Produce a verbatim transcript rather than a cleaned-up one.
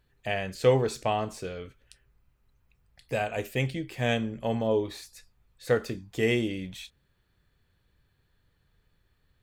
and so responsive that I think you can almost start to gauge